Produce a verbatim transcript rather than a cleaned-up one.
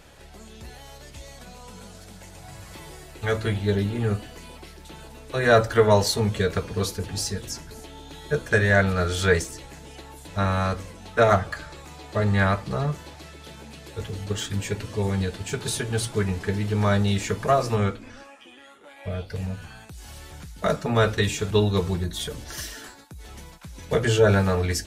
Эту героиню... Ну, я открывал сумки, это просто писец. Это реально жесть. А, так, понятно. Тут больше ничего такого нету. Что-то сегодня скудненько. Видимо, они еще празднуют. Поэтому... Поэтому это еще долго будет все. Побежали на английский.